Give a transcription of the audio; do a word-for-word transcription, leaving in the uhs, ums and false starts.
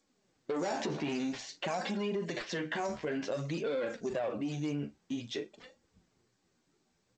Eratosthenes calculated the circumference of the Earth without leaving Egypt.